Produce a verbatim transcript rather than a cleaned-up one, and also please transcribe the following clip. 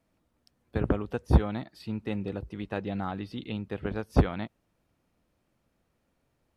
Per valutazione si intende l'attività di analisi e interpretazione